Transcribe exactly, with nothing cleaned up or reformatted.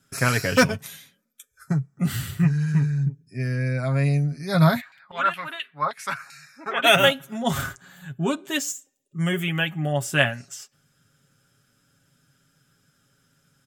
Kind of casually. Yeah, I mean, you know, whatever would it, would it, works. Would it make more? Would this movie make more sense